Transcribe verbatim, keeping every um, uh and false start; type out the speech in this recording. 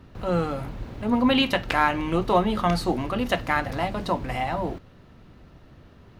เออแล้วมันก็ไม่รีบจัดการมึงรู้ตัวไม่มีความสุขมันก็รีบจัดการแต่แรกก็จบแล้ว